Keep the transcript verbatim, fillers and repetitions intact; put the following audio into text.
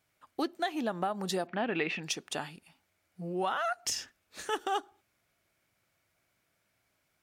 उतना ही लंबा मुझे अपना रिलेशनशिप चाहिए। What?